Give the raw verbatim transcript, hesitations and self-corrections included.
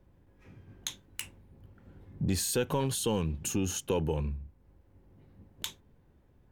The second son too stubborn.